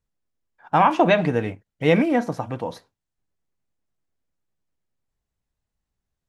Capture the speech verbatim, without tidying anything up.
انا ما اعرفش هو بيعمل كده ليه. هي مين يا اسطى صاحبته اصلا؟